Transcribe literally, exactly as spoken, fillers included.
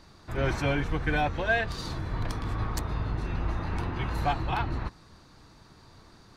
So, so just look at our place. Big fat lap.